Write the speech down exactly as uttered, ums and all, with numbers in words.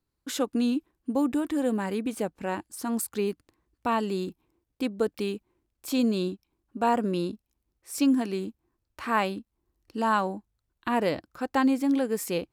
अश'कनि बौद्ध धोरोमारि बिजाबफ्रा संस्कृत, पाली, तिब्बती, चिनी, बार्मी, सिंहली, थाई, लाअ' आरो ख'टानीजों लोगोसे